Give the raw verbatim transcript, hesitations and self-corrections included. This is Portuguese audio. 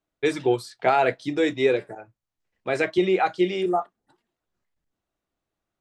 treze gols. Cara, que doideira, cara. Mas aquele, aquele lá.